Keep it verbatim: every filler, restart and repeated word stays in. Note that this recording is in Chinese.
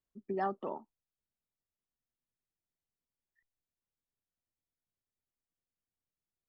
比较多。